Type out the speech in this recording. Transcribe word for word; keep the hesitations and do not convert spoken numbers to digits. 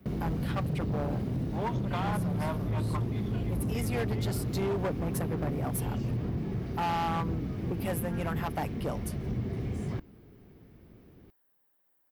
uncomfortable. Most cars have air conditioning. It's easier to just do what makes everybody else happy, um, because then you don't have that guilt.